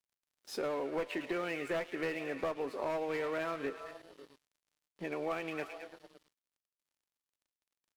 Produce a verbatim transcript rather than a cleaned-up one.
So what you're doing is activating the bubbles all the way around it, you know, winding up